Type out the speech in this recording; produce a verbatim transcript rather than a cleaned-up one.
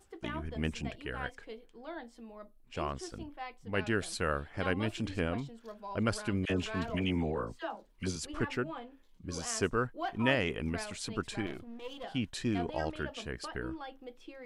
that you had mentioned so Garrick Johnson. My dear sir, had I mentioned him, I must have mentioned many more. So, Missus Pritchard, Missus Sibber, nay, and Mister Sibber too. He too altered Shakespeare.